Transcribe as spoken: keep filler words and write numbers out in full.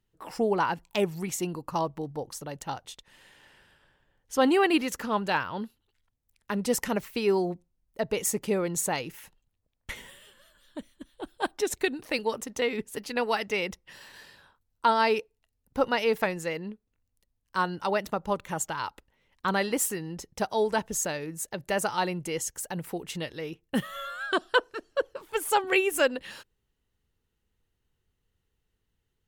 crawl out of every single cardboard box that I touched. So I knew I needed to calm down and just kind of feel a bit secure and safe. I just couldn't think what to do. So do you know what I did? I put my earphones in and I went to my podcast app and I listened to old episodes of Desert Island Discs and Fortunately. For some reason,